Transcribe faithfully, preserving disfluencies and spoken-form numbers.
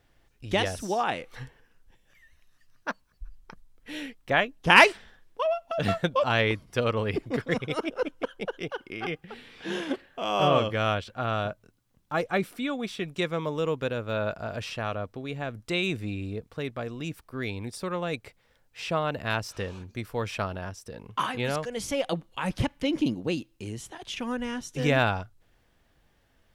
Guess yes. what? Okay. Okay. I totally agree. oh. oh gosh. Uh, I, I feel we should give him a little bit of a, a shout out, but we have Davey, played by Leif Green, who's sort of like Sean Astin before Sean Astin. I you was know? gonna say, I, I kept thinking, wait, is that Sean Astin? Yeah.